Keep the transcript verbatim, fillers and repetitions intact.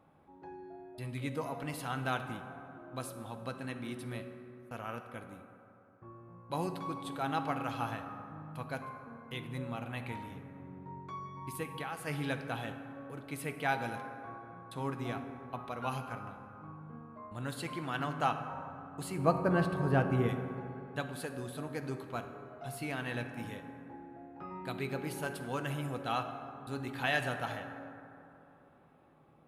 जिंदगी तो अपनी शानदार थी, बस मोहब्बत ने बीच में शरारत कर दी। बहुत कुछ चुकाना पड़ रहा है फकत एक दिन मरने के लिए। किसे क्या सही लगता है और किसे क्या गलत, छोड़ दिया अब परवाह करना। मनुष्य की मानवता उसी वक्त नष्ट हो जाती है जब उसे दूसरों के दुख पर हंसी आने लगती है। कभी कभी सच वो नहीं होता जो दिखाया जाता है,